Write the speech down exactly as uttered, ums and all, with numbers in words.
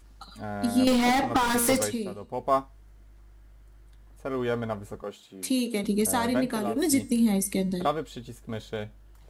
ये है पाँच से छः। पोपा celujemy na wysokości. ठीक है ठीक है, सारी निकालो ना जितनी है इसके अंदर. Prawy przycisk myszy,